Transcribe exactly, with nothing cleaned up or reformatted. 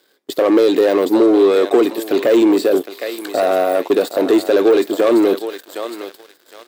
mis tal on meelde jäänud muu koolitustel käimisel, kuidas ta on teistele koolitusi andnud.